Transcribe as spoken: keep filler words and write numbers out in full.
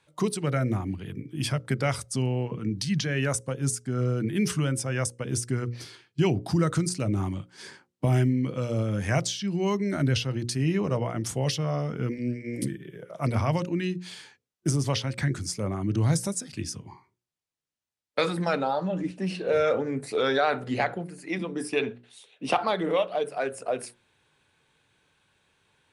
Kurz über deinen Namen reden. Ich habe gedacht, so ein D J Jasper Iske, ein Influencer Jasper Iske, jo, cooler Künstlername. Beim äh, Herzchirurgen an der Charité oder bei einem Forscher ähm, an der Harvard-Uni ist es wahrscheinlich kein Künstlername. Du heißt tatsächlich so. Das ist mein Name, richtig. Äh, und äh, ja, die Herkunft ist eh so ein bisschen... Ich habe mal gehört, als... als, als